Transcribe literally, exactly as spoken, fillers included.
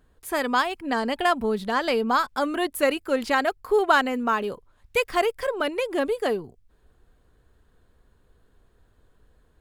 અમૃતસરમાં એક નાનકડા ભોજનાલયમાં અમૃતસરી કુલ્ચાનો ખૂબ આનંદ માણ્યો. તે ખરેખર મનને ગમી ગયું.